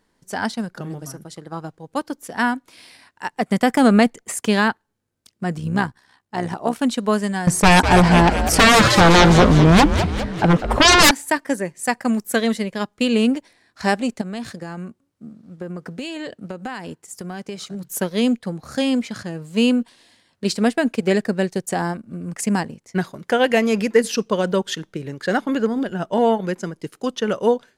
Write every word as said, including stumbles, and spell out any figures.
תוצאה שמקבלים בסופו של דבר, ואפרופו תוצאה, את נתת כאן באמת סקירה מדהימה, על האופן שבו זה נעשה, על הצורך שעליו זה עולה, אבל כל השק הזה, שק המוצרים שנקרא פילינג, חייב להתמך גם במקביל בבית. זאת אומרת, יש מוצרים תומכים שחייבים להשתמש בהם כדי לקבל תוצאה מקסימלית. נכון. כרגע אני אגיד איזשהו פרדוקס של פילינג. כשאנחנו מדברים על האור, בעצם התפקוד של האור,